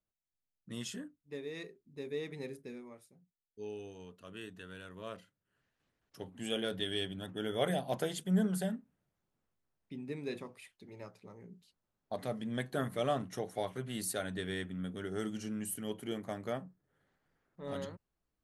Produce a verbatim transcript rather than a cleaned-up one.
Ne işi? Deveye, deveye bineriz deve varsa. Oo tabii develer var. Çok güzel ya deveye binmek böyle var ya. Ata hiç bindin mi sen? Bindim de çok küçüktüm yine hatırlamıyorum ki. Ata binmekten falan çok farklı bir his yani deveye binmek. Böyle hörgücünün üstüne oturuyorsun kanka. Ha. Acayip.